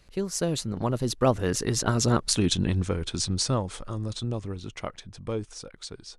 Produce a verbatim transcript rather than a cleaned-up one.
Feels certain that one of his brothers is as absolute an invert as himself, and that another is attracted to both sexes.